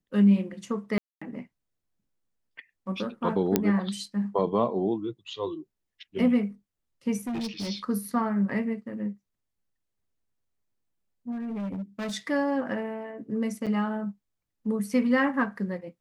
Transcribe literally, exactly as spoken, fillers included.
önemli, çok değerli. O da İşte baba, farklı oğul ve kuts gelmişti. baba, oğul ve kutsal ruh. Üçleme. Evet, kesinlikle. Eşsiz. Kutsal. Evet, evet. Öyle. Başka e, mesela Museviler hakkında ne